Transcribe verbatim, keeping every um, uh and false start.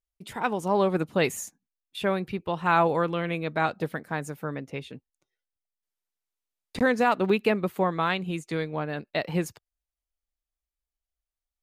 he travels all over the place, showing people how or learning about different kinds of fermentation. Turns out the weekend before mine, he's doing one at his